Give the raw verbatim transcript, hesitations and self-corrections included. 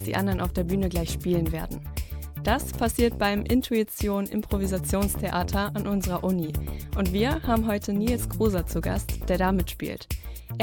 die anderen auf der Bühne gleich spielen werden. Das passiert beim Intuition Improvisationstheater an unserer Uni. Und wir haben heute Nils Gruser zu Gast, der da mitspielt.